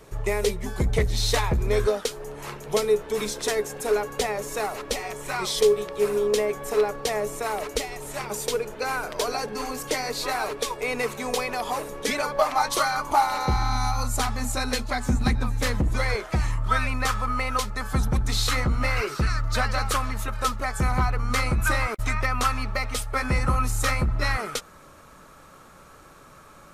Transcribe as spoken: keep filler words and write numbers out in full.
Down and you could catch a shot, nigga. Running through these checks till I pass out. Pass out. And shorty give me neck till I pass out. Pass out. I swear to God, all I do is cash out. And if you ain't a hoe, get up on my trap house. I've been selling cracks since like the fifth grade. Really never made no difference with the shit made. Jaja told me flip them packs and how to maintain. Get that money back and spend it on the same thing.